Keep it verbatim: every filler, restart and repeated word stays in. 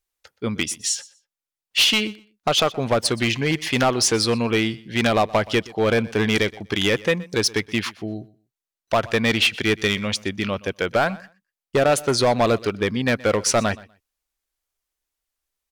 în business. Și, așa cum v-ați obișnuit, finalul sezonului vine la pachet cu o reîntâlnire cu prieteni, respectiv cu partenerii și prietenii noștri din O T P Bank, iar astăzi o am alături de mine pe Roxana